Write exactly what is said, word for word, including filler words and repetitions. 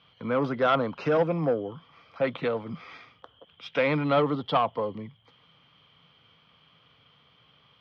and there was a guy named Kelvin Moore. Hey, Kelvin, standing over the top of me.